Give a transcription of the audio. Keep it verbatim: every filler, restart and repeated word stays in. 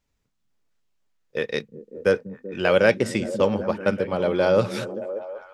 Eh, eh, da- la verdad que sí, somos bastante mal hablados.